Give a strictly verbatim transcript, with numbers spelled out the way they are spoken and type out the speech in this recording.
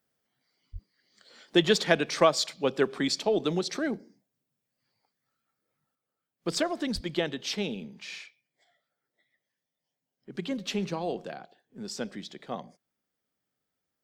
They just had to trust what their priest told them was true. But several things began to change. It began to change all of that in the centuries to come.